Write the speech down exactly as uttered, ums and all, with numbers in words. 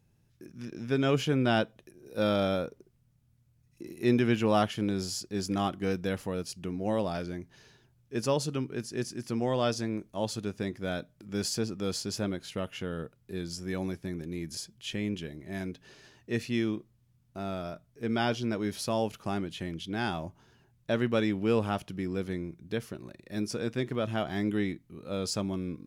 th- the notion that uh, individual action is is not good, therefore it's demoralizing. It's also de- it's it's it's demoralizing also to think that this the systemic structure is the only thing that needs changing. And if you uh, imagine that we've solved climate change now, everybody will have to be living differently. And so think about how angry uh, someone